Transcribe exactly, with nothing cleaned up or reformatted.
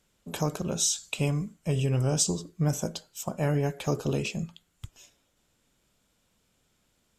From calculus came a universal method for area calculation.